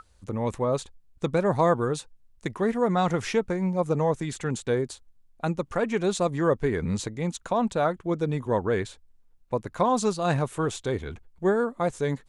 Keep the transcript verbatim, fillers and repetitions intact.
the Northwest, the better harbors, the greater amount of shipping of the northeastern states, and the prejudice of Europeans against contact with the Negro race. But the causes I have first stated were, I think,